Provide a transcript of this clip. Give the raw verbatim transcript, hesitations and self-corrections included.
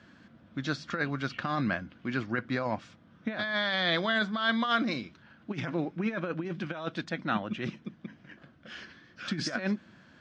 We just we're just con men. We just rip you off. Yeah. Hey, where's my money? We have a we have a we have developed a technology to send. Yeah.